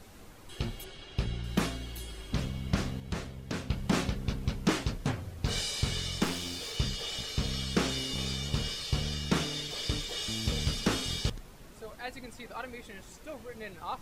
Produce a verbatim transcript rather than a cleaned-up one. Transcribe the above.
So as you can see, the automation is still written in off